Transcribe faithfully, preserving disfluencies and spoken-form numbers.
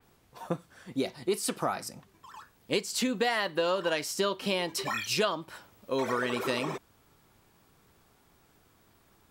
Yeah, it's surprising. It's too bad, though, that I still can't jump over anything.